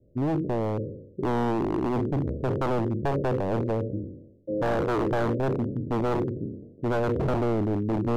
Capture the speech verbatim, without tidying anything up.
Donc, euh, et cette personne du temps, par exemple, par exemple, qui va être le